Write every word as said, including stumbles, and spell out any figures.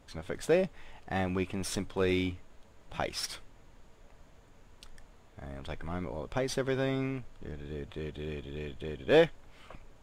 Some effects there, and we can simply paste. And it'll take a moment while it pastes everything.